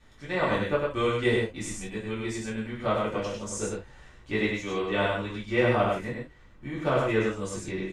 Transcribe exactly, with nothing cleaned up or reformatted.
Güney Amerika bölge ismini, bölge isimlerinin büyük harfle başlaması gerekiyor. Yani buradaki G harfinin büyük harfle yazılması gerekiyor.